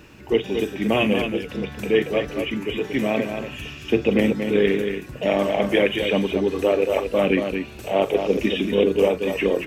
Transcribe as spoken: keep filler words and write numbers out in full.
in queste settimane, nelle ultime tre, quattro, cinque settimane, certamente a, a viaggi siamo dovuti dare a fare per tantissime ore durante i giorni.